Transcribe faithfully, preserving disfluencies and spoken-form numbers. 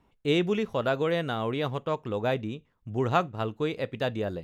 এইবুলি সদাগৰে নাৱৰীয়াহঁতক লগাই দি বুঢ়াক ভালকৈ এপিটা দিয়ালে